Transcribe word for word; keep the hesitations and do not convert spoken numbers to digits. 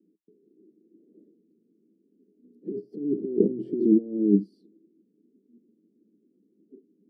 It's simple and she's wise.